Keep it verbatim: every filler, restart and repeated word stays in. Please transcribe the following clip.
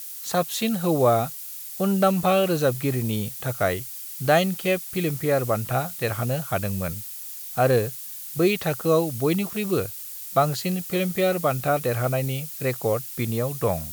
साबसिन हौवा उनदाम्फा रोजाबगिरिनि थाखाय दाइन खेब फिल्मफेयार बान्था देरहानो हादोंमोन आरो बै थाखोआव बयनिख्रुयबो बांसिन फिल्मफेयार बान्था देरहानायनि रेकर्ड बिनियाव दं।